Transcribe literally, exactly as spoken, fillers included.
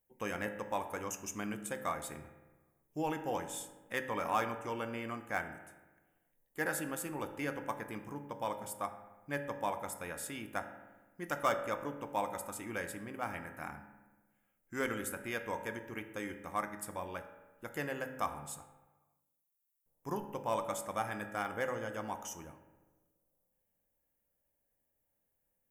brutto- ja nettopalkka joskus mennyt sekaisin. Huoli pois, et ole ainut, jolle niin on käynyt. Keräsimme sinulle tietopaketin bruttopalkasta, nettopalkasta ja siitä, mitä kaikkea bruttopalkastasi yleisimmin vähennetään. Hyödyllistä tietoa kevytyrittäjyyttä harkitsevalle ja kenelle tahansa. Bruttopalkasta vähennetään veroja ja maksuja.